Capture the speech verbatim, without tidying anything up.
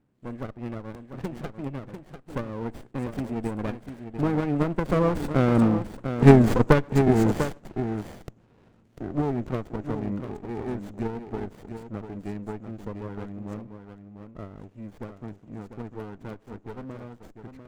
then dropping another, then dropping another. So it's, and it's easier doing that. My running one for fellows, um, his effect, his effect is really tough. Like, I mean, it is good, but it's, it's nothing game breaking. So I'm running one. Uh, he's got, you know, twenty-four attacks like what I'm at.